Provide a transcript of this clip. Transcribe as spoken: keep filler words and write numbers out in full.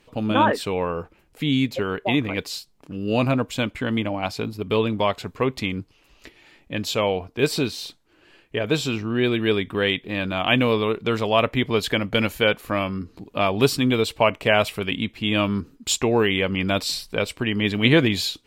supplements no. or feeds or exactly. anything. It's one hundred percent pure amino acids, the building blocks of protein. And so this is, yeah, this is really, really great. And uh, I know there's a lot of people that's going to benefit from uh, listening to this podcast for the E P M story. I mean, that's that's pretty amazing. We hear these